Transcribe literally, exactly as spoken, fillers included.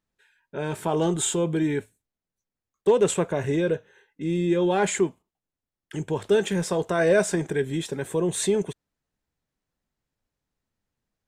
uh, falando sobre toda a sua carreira, e eu acho importante ressaltar essa entrevista, né? Foram cinco